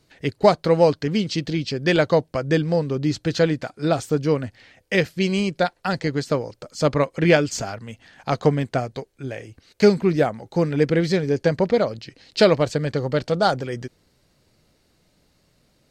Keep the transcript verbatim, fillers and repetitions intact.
e quattro volte vincitrice della Coppa del Mondo di specialità. La stagione è finita, anche questa volta saprò rialzarmi, ha commentato lei. Concludiamo con le previsioni del tempo per oggi. Cielo parzialmente coperto ad Adelaide,